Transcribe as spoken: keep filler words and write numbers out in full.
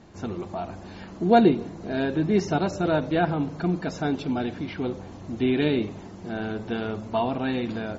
سلو لپاره. ولی د دې سره سره بیا هم کم کسان چې معرفي شول ډیری د باور رایې له